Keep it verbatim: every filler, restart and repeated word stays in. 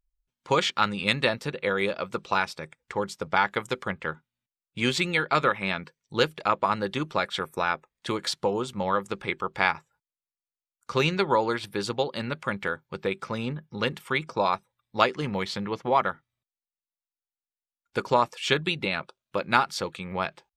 Push on the indented area of the plastic towards the back of the printer. Using your other hand, lift up on the duplexer flap to expose more of the paper path. Clean the rollers visible in the printer with a clean, lint-free cloth lightly moistened with water. The cloth should be damp, but not soaking wet.